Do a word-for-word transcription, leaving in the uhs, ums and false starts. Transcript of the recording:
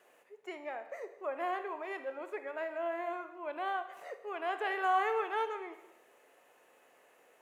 จริงอ่ะหัวหน้าหนูไม่เห็นจะรู้สึกอะไรเลยอ่ะหัวหน้าหัวหน้าใจร้ายหัวหน้าทำ